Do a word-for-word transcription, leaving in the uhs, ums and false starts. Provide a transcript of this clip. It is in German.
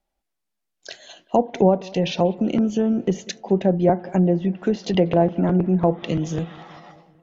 Hauptort der Schauteninseln ist Cota Biak an der Südküste der gleichnamigen Hauptinsel.